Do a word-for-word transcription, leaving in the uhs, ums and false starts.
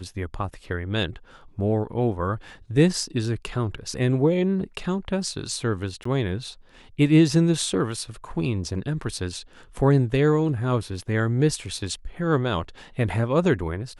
as the apothecary meant. Moreover, this is a countess, and when countesses serve as duennas, it is in the service of queens and empresses, for in their own houses they are mistresses paramount, and have other duennas